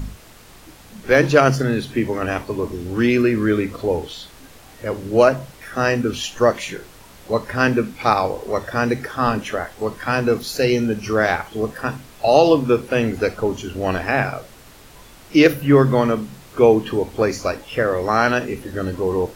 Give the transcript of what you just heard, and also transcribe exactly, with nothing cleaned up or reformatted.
Ben Johnson and his people are going to have to look really, really close at what kind of structure, what kind of power, what kind of contract, what kind of say in the draft, what kind, all of the things that coaches want to have. If you're going to go to a place like Carolina, if you're going to go to a